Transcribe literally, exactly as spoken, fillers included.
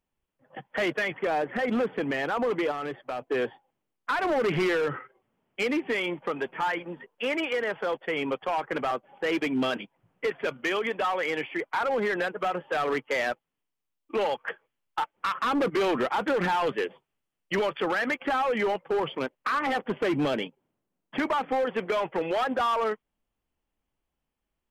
Hey, thanks, guys. Hey, listen, man, I'm going to be honest about this. I don't want to hear anything from the Titans, any N F L team, of talking about saving money. It's a billion-dollar industry. I don't hear nothing about a salary cap. Look, I, I, I'm a builder. I build houses. You want ceramic tile or you want porcelain? I have to save money. Two by fours have gone from one dollar